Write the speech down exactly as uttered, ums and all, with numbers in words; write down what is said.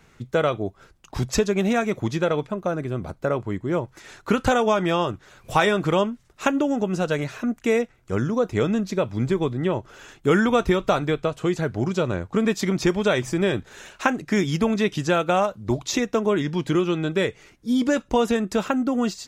있다라고 구체적인 해악의 고지다라고 평가하는 게 저는 맞다라고 보이고요. 그렇다라고 하면 과연 그럼 한동훈 검사장이 함께 연루가 되었는지가 문제거든요. 연루가 되었다 안 되었다 저희 잘 모르잖아요. 그런데 지금 제보자 X는 한 그 이동재 기자가 녹취했던 걸 일부 들어줬는데 이백 퍼센트 한동훈